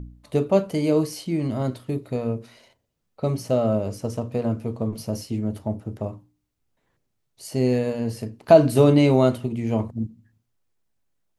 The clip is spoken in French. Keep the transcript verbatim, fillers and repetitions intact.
De pâtes, et il y a aussi une, un truc euh, comme ça, ça s'appelle un peu comme ça, si je me trompe pas. C'est euh, c'est calzone ou un truc du genre.